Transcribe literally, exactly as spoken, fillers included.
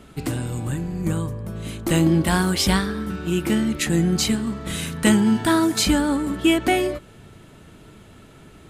的温柔，等到下一个春秋，等到秋也被